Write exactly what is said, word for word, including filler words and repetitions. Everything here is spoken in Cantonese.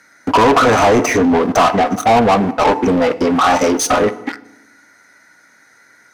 如果佢喺屯門達仁坊搵唔到便利店買汽水